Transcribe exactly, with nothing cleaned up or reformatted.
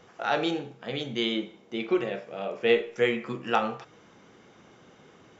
I mean I mean they they could have a very very good lung